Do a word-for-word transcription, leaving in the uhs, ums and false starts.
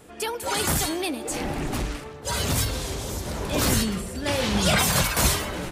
Don't waste a minute. Enemy slain. Yes!